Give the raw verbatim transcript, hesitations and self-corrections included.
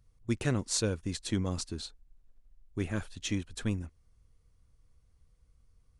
We cannot serve these two masters. We have to choose between them.